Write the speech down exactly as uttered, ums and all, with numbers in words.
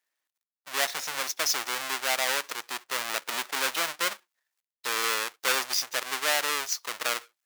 viajas en el espacio de un lugar a otro, tipo en la película Jumper, eh, puedes visitar lugares, comprar